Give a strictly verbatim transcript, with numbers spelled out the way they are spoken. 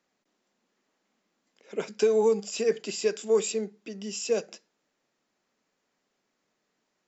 радеон семьдесят восемь пятьдесят